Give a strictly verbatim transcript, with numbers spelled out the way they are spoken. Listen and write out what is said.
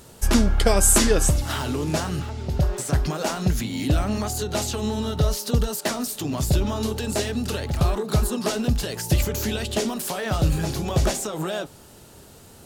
Du kassierst. Hallo Nan, sag mal an, wie lang machst du das schon, ohne dass du das kannst? Du machst immer nur denselben Dreck, Arroganz und random Text. Ich würd vielleicht jemand feiern, wenn du mal besser rap.